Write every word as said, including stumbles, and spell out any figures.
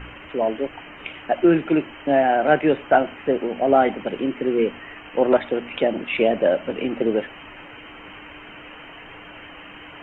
sualdık. Özgürlük radyo stansiyası olaydı bir interview uğurlaştırıp diken şeyde bir interview